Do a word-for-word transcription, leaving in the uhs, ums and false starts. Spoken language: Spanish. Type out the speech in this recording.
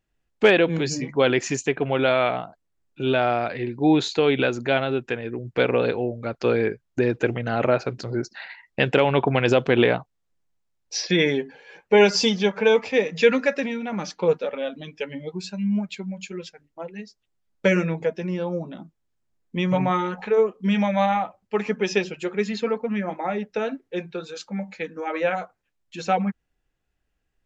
pero pues Ujú. igual existe como la, la, el gusto y las ganas de tener un perro de, o un gato de, de determinada raza, entonces entra uno como en esa pelea. Sí, pero sí, yo creo que yo nunca he tenido una mascota realmente. A mí me gustan mucho, mucho los animales, pero nunca he tenido una. Mi Mm. mamá, creo, mi mamá, porque pues eso, yo crecí solo con mi mamá y tal, entonces como que no había, yo estaba muy